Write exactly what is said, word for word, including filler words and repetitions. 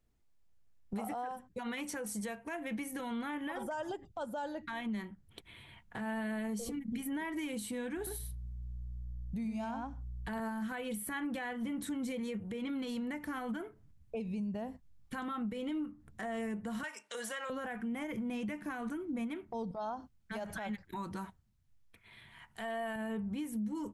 Bizi Aa, kazıklamaya çalışacaklar ve biz de onlarla pazarlık pazarlık. aynen. Ee, şimdi biz nerede yaşıyoruz? Dünya Ee, hayır, sen geldin Tunceli'ye, benim neyimde kaldın? evinde, Tamam, benim e, daha özel olarak ne, neyde kaldın benim? oda, Hah, aynen, yatak. o da. Ee, biz bu